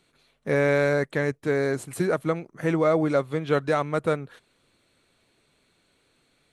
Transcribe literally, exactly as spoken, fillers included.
آه كانت آه سلسله افلام حلوه قوي الافنجر دي عامه.